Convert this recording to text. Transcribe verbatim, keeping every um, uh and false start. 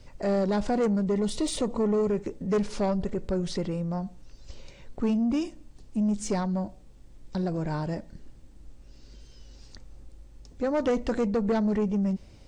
eh, la faremo dello stesso colore del font che poi useremo. Quindi iniziamo a lavorare. Abbiamo detto che dobbiamo ridimensionare.